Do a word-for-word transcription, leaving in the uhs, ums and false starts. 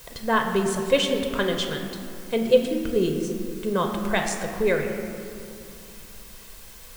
Let that be sufficient punishment, and if you please, do not press the query.